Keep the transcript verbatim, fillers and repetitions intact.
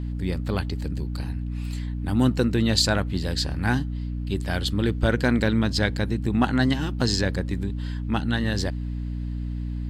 yang telah ditentukan. Namun tentunya secara bijaksana kita harus melebarkan kalimat zakat itu. Maknanya apa sih zakat itu? Maknanya zakat